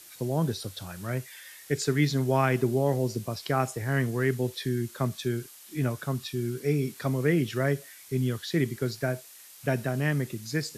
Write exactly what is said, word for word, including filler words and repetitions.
for the longest of time, right? It's the reason why the Warhols, the Basquiats, the Haring were able to come to, you know, come to a come of age, right, in New York City, because that that dynamic existed.